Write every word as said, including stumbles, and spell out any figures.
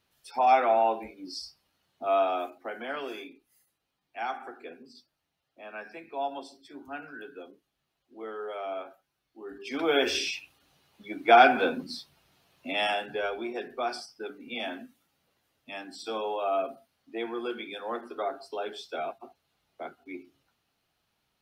taught all these uh, primarily Africans, and I think almost two hundred of them were uh, were Jewish Ugandans, and uh, we had bussed them in, and so uh, they were living an Orthodox lifestyle. In fact, we